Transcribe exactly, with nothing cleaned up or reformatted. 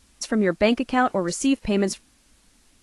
from your bank account or receive payments